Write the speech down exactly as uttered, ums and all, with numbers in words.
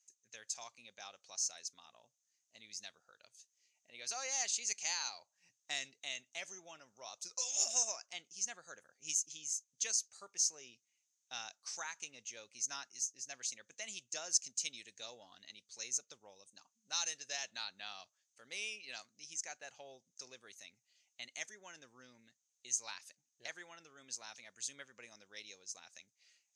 they're talking about a plus-size model, and he was never heard of. And he goes, oh, yeah, she's a cow. And and everyone erupts. Oh! And he's never heard of her. He's he's just purposely uh, cracking a joke. He's not he's, he's never seen her. But then he does continue to go on, and he plays up the role of, no, not into that, not no. For me, you know, he's got that whole delivery thing. And everyone in the room is laughing. Yeah. Everyone in the room is laughing. I presume everybody on the radio is laughing.